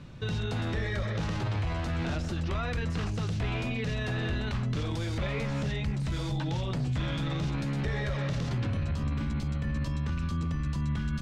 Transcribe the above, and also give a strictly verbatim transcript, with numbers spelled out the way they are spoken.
As the driver tests our speeding, but we're racing towards doom.